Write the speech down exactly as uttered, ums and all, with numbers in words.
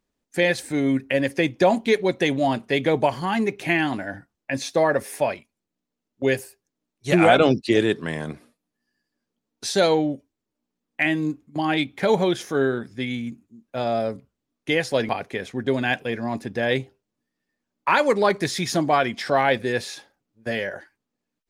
fast food, and if they don't get what they want, they go behind the counter and start a fight with. Yeah, whoever. I don't get it, man. So, and my co-host for the uh, Gaslighting podcast, we're doing that later on today. I would like to see somebody try this there.